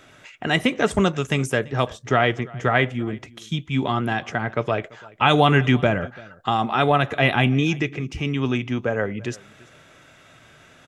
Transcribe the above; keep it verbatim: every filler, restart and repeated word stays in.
And I think that's one of the things that helps drive drive you and to keep you on that track of like, I want to do better. Um, I want to, I, I need to continually do better. You just